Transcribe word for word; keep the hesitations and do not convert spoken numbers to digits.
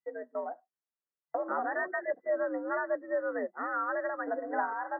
അവരെ തന്നെ ചെയ്തത്, നിങ്ങളെ തെറ്റ് ചെയ്തത്. ആ ആളുകളെ നിങ്ങൾ ആരുടെ